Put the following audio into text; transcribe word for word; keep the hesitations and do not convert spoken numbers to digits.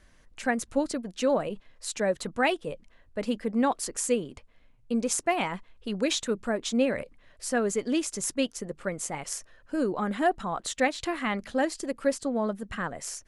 Transported with joy, strove to break it, but he could not succeed. In despair, he wished to approach near it, so as at least to speak to the princess, who, on her part, stretched her hand close to the crystal wall of the palace.